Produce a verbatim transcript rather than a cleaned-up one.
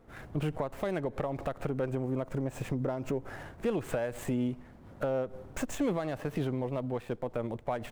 Na przykład fajnego prompta, który będzie mówił, na którym jesteśmy branchu, wielu sesji, e, przetrzymywania sesji, żeby można było się potem odpalić